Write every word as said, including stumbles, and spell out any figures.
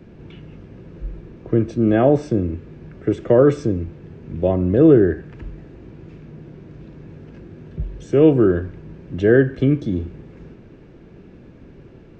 Quentin Nelson, Chris Carson, Von Miller. Silver, Jared Pinkey.